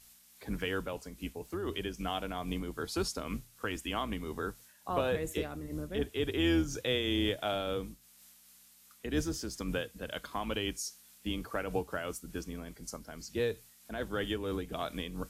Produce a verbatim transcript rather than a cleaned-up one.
conveyor belting people through. It is not an Omnimover system. Praise the Omnimover. Oh, but praise the it, Omnimover. It, it is a uh, it is a system that that accommodates the incredible crowds that Disneyland can sometimes get. And I've regularly gotten in